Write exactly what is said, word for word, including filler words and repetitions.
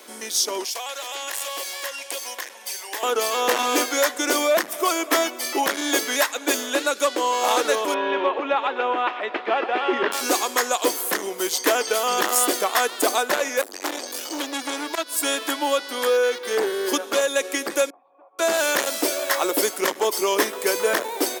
الشوشرة صفر جابوا مني الورا اللي بيجري ويدخل بيت واللي بيعمل لنا جمارة. انا كل ما اقول على واحد جدع يطلع ملعوب فيه ومش جدع. نفسك تعدي عليا من غير ما تصدم وتواجه. خد بالك انت على فكرة بكره الكلام